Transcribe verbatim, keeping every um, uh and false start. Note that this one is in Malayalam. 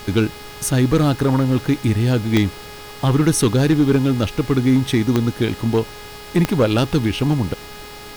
കൾ സൈബർ ആക്രമണങ്ങൾക്ക് ഇരയാകുകയും അവരുടെ സ്വകാര്യ വിവരങ്ങൾ നഷ്ടപ്പെടുകയും ചെയ്തുവെന്ന് കേൾക്കുമ്പോൾ എനിക്ക് വല്ലാത്ത വിഷമമുണ്ട്.